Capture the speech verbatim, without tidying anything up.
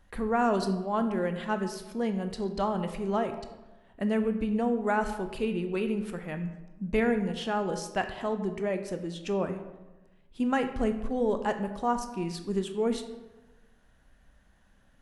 carouse and wander and have his fling until dawn if he liked, and there would be no wrathful Katy waiting for him, bearing the chalice that held the dregs of his joy. He might play pool at McCloskey's with his Royce